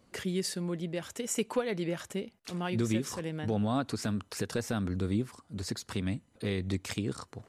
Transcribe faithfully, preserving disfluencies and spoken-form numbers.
crier ce mot liberté. C'est quoi la liberté, Omar Youssef Soleiman ? Pour moi, tout simple, c'est très simple de vivre, de s'exprimer et d'écrire pour